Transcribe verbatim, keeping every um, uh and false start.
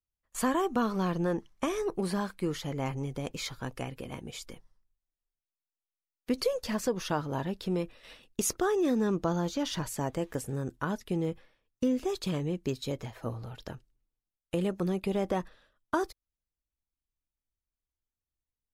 Saray bağlarının ən uzaq güşələrini də işığa qərq eləmişdi. Bütün kasıb uşaqları kimi İspaniyanın balaca şahzadə qızının ad günü ildə cəmi bircə dəfə olurdu. Elə buna görə də ad